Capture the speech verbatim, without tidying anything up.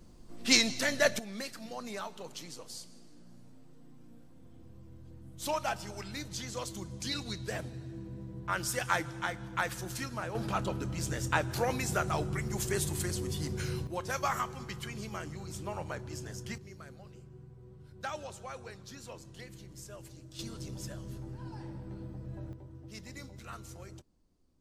He intended to make money out of Jesus, so that he would leave Jesus to deal with them and say, I, I, I fulfilled my own part of the business. I promise that I will bring you face to face with him. Whatever happened between him and you is none of my business. Give me my money. That was why when Jesus gave himself, he killed himself. He didn't plan for it.